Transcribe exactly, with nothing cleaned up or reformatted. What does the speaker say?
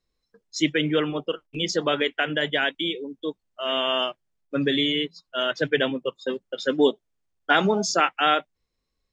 si penjual motor ini sebagai tanda jadi untuk uh, membeli uh, sepeda motor tersebut. Namun saat